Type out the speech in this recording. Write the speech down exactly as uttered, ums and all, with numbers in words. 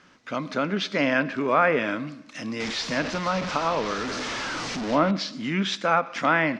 come to understand who I am and the extent of my power once you stop trying